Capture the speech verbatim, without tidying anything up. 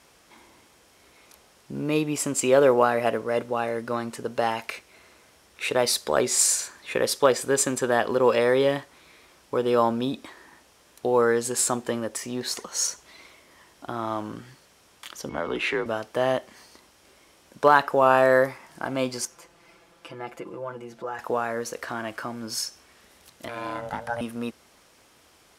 Maybe since the other wire had a red wire going to the back, should I splice should I splice this into that little area where they all meet, or is this something that's useless? Um, so I'm not really sure about that. The black wire, I may just connect it with one of these black wires that kind of comes and leave me.